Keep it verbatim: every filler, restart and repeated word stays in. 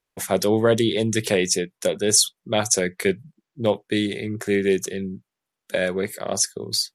had already indicated that this matter could not be included in Berwick articles.